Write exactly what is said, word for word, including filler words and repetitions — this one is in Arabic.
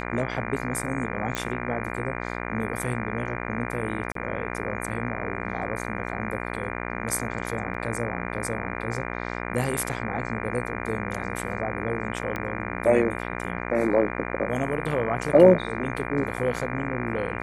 لو حبيت مثلا يبقى معاك شريك بعد كده انه يبقى فاهم دماغك، وان انت تبقى تبقى مفهمه او معرفه انك عندك مثلا خلفيه عن كذا وعن كذا وعن كذا، ده هيفتح معاك مجالات قدام يعني فيما بعد لو ان شاء الله الدنيا ايوه نجحت يعني. فاهم قصدك اه وانا برضه هبعت لك خلاص. اللينك اللي اخويا خد منه ال-